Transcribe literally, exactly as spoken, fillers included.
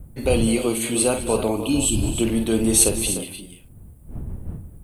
Bali refusa pendant douze ans de lui donner sa fille.